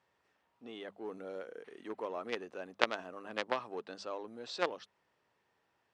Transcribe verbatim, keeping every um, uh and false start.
Niin, ja kun Jukolaa mietitään, niin tämähän on hänen vahvuutensa ollut myös selostaa.